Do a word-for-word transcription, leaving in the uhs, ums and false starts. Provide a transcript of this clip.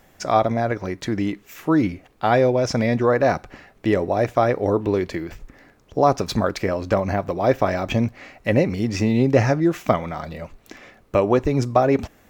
automatically to the free iOS and Android app via Wi-Fi or Bluetooth. Lots of smart scales don't have the Wi-Fi option, and it means you need to have your phone on you. But with Withings body